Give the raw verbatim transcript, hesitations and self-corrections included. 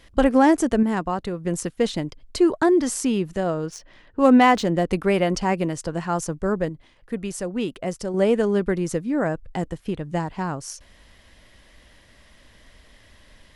but a glance at the map ought to have been sufficient to undeceive those who imagined that the great antagonist of the House of Bourbon could be so weak as to lay the liberties of Europe at the feet of that house.